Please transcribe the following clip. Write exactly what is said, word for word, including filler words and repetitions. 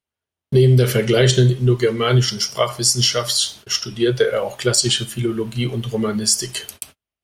Neben der vergleichenden indogermanischen Sprachwissenschaft studierte er auch klassische Philologie und Romanistik.